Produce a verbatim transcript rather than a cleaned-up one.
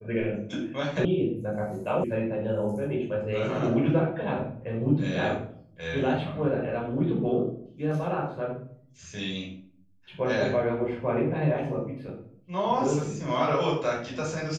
Ligado? Vai. E na capital, da italiana, obviamente, mas é o Aham. olho da cara. É muito É, caro. E é, lá, tipo, era, era muito bom e era barato, sabe? Sim. Tipo, acho que eu É. pagava uns quarenta reais numa pizza. Então, Nossa assim, senhora, ô, tá, aqui tá saindo